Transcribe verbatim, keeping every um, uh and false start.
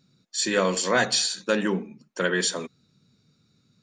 Si els raigs de llum travessen l'ull.